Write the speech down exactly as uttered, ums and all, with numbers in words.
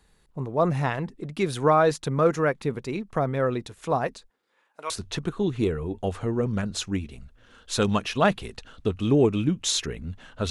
On the one hand, it gives rise to motor activity, primarily to flight. It's the typical hero of her romance reading, so much like it that Lord Lutestring has